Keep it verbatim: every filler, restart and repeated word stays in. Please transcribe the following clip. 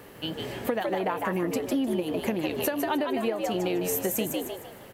for that late afternoon to evening commute. So on W V L T News this evening.